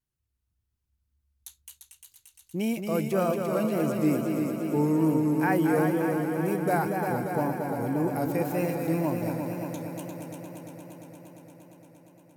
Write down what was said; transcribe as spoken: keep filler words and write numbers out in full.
Ní ọjọ́ Wednesday, òru ayọ̀ nígbà kọ̀ọ̀kan pẹ̀lú afẹ́fẹ́ níwọ̀nba.